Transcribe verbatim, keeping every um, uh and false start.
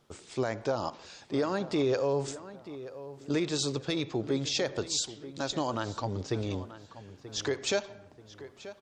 flagged up. The idea of leaders of the people being shepherds. That's not an uncommon thing in Scripture.